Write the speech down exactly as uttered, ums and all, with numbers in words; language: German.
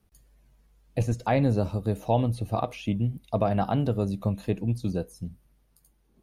Es ist eine Sache, Reformen zu verabschieden, aber eine andere, sie konkret umzusetzen.